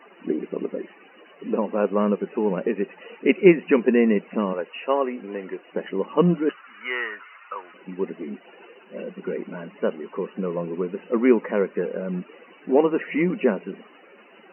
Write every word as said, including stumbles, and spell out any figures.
leave it on the base. Not a bad lineup at all, is it? It is jumping in. It's our Charlie Mingus special. one hundred years old he would have been, uh, the great man. Sadly, of course, no longer with us. A real character. Um, one of the few jazzers